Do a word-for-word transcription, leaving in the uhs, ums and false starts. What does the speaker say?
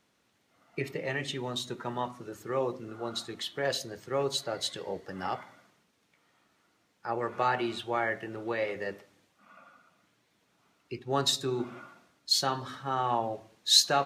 If the energy wants to come up to the throat and wants to express and the throat starts to open up, our body is wired in a way that it wants to somehow stop